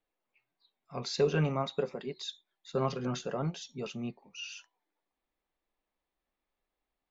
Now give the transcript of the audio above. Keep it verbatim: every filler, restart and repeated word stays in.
Els seus animals preferits són els rinoceronts i els micos.